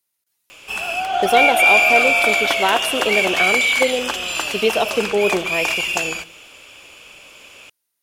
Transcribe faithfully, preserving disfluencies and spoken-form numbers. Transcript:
Besonders auffällig sind die schwarzen inneren Armschwingen, die bis auf den Boden reichen können.